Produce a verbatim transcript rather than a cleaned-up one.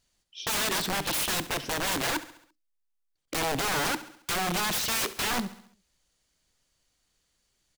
Here is what the shape of the river. Endure, and you see, and